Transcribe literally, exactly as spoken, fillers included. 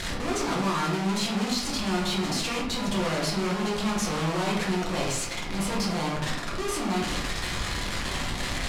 Once not long, and when she reached the town, she went straight to the dwarves who were holding council in a wide green place, and said to them, "Listen, my